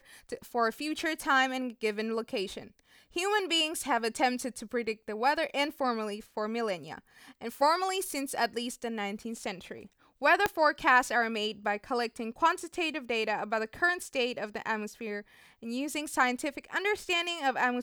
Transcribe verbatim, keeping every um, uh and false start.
to, for a future time and given location. Human beings have attempted to predict the weather informally for millennia, and formally since at least the nineteenth century. Weather forecasts are made by collecting quantitative data about the current state of the atmosphere and using scientific understanding of atmospheric